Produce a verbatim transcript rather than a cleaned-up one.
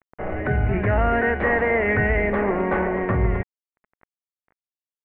यार तेरे